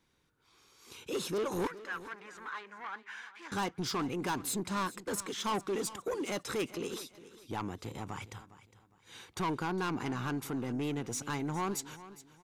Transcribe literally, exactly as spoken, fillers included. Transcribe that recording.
Ich will runter von diesem Einhorn. Wir reiten schon den ganzen Tag. Das Geschaukel ist unerträglich, jammerte er weiter. Tonka nahm eine Hand von der Mähne des Einhorns